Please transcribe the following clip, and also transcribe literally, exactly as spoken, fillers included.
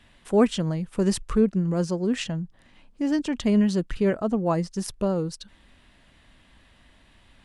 Fortunately for this prudent resolution, his entertainers appeared otherwise disposed.